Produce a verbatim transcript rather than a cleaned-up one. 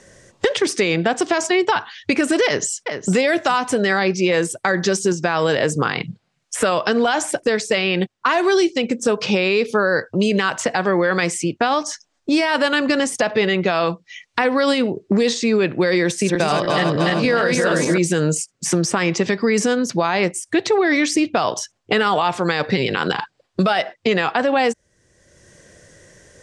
Interesting. That's a fascinating thought, because it is. It is. Their thoughts and their ideas are just as valid as mine. So unless they're saying, I really think it's okay for me not to ever wear my seatbelt, yeah, then I'm going to step in and go, I really wish you would wear your seatbelt. And, and here are some reasons, some scientific reasons why it's good to wear your seatbelt. And I'll offer my opinion on that. But, you know, otherwise,